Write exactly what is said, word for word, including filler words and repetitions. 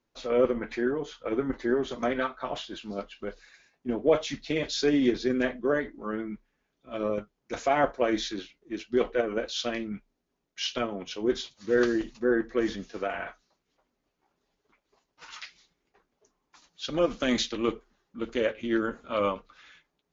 other materials, other materials that may not cost as much. But you know, what you can't see is in that great room, uh, the fireplace is is built out of that same stone, so it's very very pleasing to the eye. Some other things to look look at here. Uh,